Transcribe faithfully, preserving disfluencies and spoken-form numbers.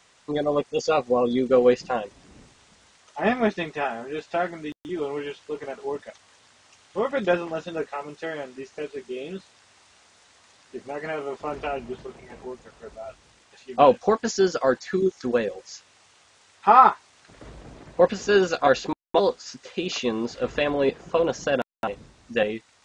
I'm gonna look this up while you go waste time. I am wasting time. I'm just talking to you, and we're just looking at Orca. Whoever doesn't listen to commentary on these types of games, he's not gonna have a fun time just looking at Orca for about a few minutes. Oh, porpoises are toothed whales. Ha! Porpoises are small cetaceans of family Phoenicidae